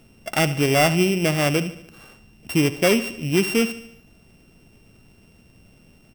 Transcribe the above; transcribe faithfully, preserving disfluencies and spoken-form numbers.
Abdullahi Muhammad to replace Yusuf